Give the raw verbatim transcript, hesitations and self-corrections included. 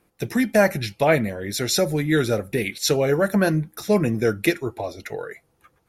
The prepackaged binaries are several years out of date, so I recommend cloning their Git repository.